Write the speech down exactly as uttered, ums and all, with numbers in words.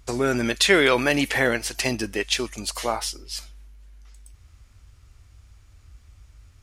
To learn the material, many parents attended their children's classes.